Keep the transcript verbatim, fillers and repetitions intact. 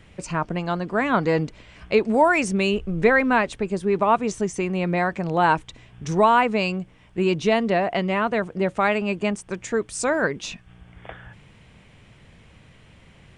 what's happening on the ground. And it worries me very much because we've obviously seen the American left driving the agenda, and now they're they're fighting against the troop surge.